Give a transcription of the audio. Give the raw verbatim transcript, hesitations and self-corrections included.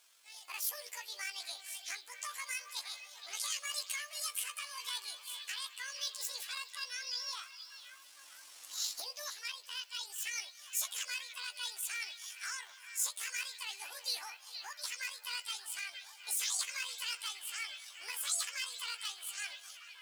रसूल को भी मानेंगे, हम बुतों को मानते हैं, उनसे हमारी कौमियत खत्म हो जाएगी। अरे कौम में किसी फर्क का नाम नहीं है। हिंदू हमारी तरह का इंसान, सिख हमारी तरह का इंसान, और सिख हमारी तरह यहूदी हो वो भी हमारी तरह का इंसान, ईसाई हमारी तरह का इंसान, मसीही हमारी तरह का इंसान,